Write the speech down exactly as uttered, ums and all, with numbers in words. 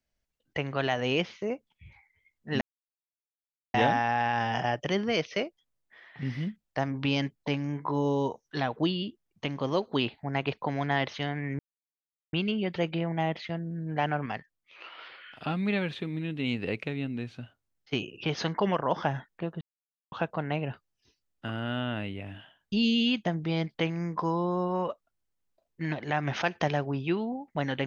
tengo la D S, ¿Ya? la tres D S, Ujú. también tengo la Wii, tengo dos Wii, una que es como una versión mini y otra que es una versión la normal. Ah, mira, versión mini, no tenía idea que habían de esas. Sí, que son como rojas, creo que son rojas con negro. Ah, ya. Y también tengo, no, la, me falta la Wii U, bueno,